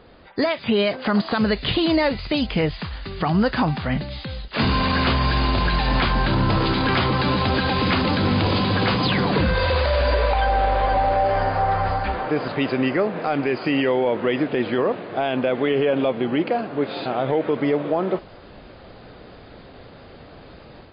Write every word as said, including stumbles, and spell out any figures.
Let's hear from some of the keynote speakers from the conference. This is Peter Nigel. I'm the C E O of Radio Days Europe, and uh, we're here in lovely Riga, which I hope will be a wonderful